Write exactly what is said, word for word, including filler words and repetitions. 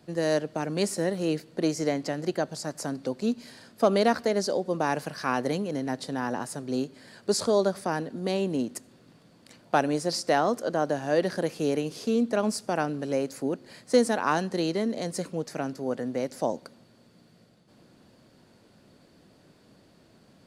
De Parmisser heeft president Chandrika Prasad Santokhi vanmiddag tijdens de openbare vergadering in de Nationale Assemblée beschuldigd van mijnheid. Parmisser stelt dat de huidige regering geen transparant beleid voert sinds haar aantreden en zich moet verantwoorden bij het volk.